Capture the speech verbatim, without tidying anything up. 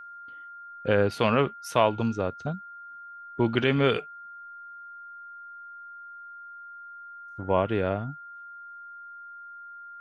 Ee, sonra saldım zaten. Bu Grammy var ya.